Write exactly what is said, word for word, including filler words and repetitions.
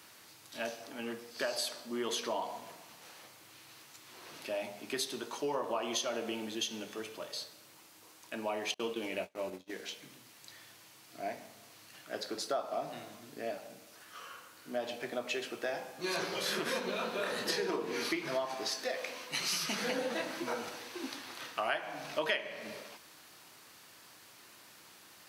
That, I mean, that's real strong. Okay? It gets to the core of why you started being a musician in the first place and why you're still doing it after all these years. All right? That's good stuff, huh? Mm-hmm. Yeah. Imagine picking up chicks with that. Yeah. Dude, you're beating them off with a stick. All right? Okay.